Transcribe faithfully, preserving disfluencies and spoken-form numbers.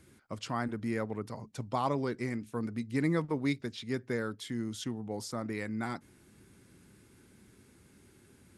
of trying to be able to, to, to bottle it in from the beginning of the week that you get there to Super Bowl Sunday and not